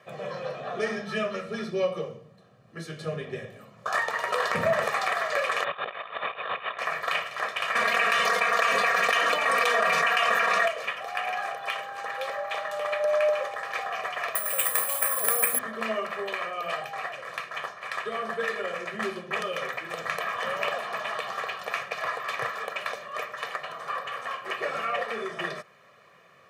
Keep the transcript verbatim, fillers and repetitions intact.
Ladies and gentlemen, please welcome Mister Tony Daniel. Darth Vader, if he was a blood, you know. What kind of outfit is this?